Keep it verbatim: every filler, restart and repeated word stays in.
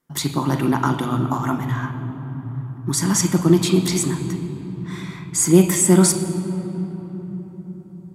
Při pohledu na Aldolon ohromená. Musela si to konečně přiznat. Svět se roz...